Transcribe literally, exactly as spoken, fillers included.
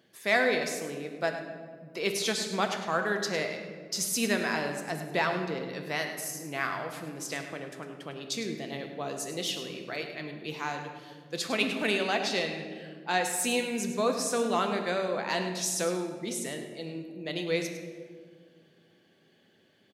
variously, but it's just much harder to to see them as, as bounded events now from the standpoint of twenty twenty-two than it was initially, right? I mean, we had the twenty twenty election uh, seems both so long ago and so recent in many ways.